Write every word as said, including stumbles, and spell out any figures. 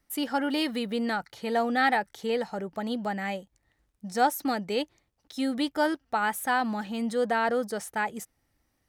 नात्सीहरूले विभिन्न खेलौना र खेलहरू पनि बनाए, जसमध्ये क्युबिकल पासा मोहेन्जोदारो जस्ता